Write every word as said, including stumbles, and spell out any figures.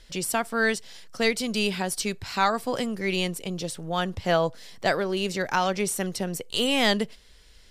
She suffers. Claritin D has two powerful ingredients in just one pill that relieves your allergy symptoms and